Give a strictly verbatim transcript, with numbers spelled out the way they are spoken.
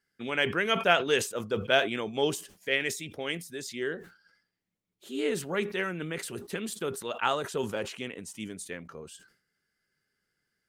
And when I bring up that list of the bet, you know, most fantasy points this year, he is right there in the mix with Tim Stützle, Alex Ovechkin, and Steven Stamkos.